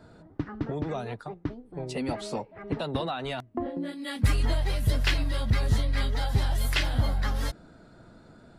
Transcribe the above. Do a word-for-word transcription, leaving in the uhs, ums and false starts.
모두가 아닐까? 음. 재미없어. 일단 넌 아니야.